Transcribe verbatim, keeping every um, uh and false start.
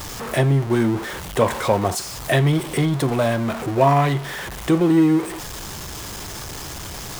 emmy woo dot com. That's Emmy, E M M Y W